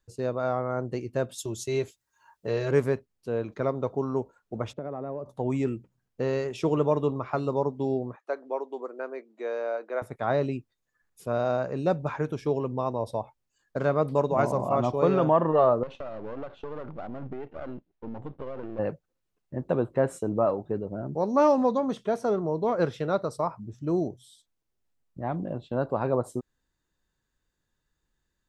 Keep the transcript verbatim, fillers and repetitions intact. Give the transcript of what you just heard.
بس هي بقى عندي ايتابس وسيف، آه، ريفت، آه، الكلام ده كله، وبشتغل عليها وقت طويل. آه، شغل برضو المحل برضو محتاج برضو برنامج آه، جرافيك عالي. فاللاب بحرته شغل بمعنى صح. الرامات برضو ما عايز هو ارفعها انا كل شويه. مره يا باشا بقول لك شغلك بعمال بيتقل والمفروض تغير اللاب، انت بتكسل بقى وكده فاهم. والله هو الموضوع مش كسل، الموضوع قرشينات يا صاحبي، فلوس. يا عم قرشينات وحاجه بس.